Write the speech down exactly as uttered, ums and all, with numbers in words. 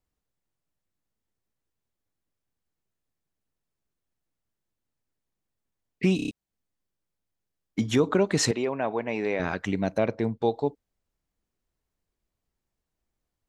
Sí, yo creo que sería una buena idea aclimatarte un poco.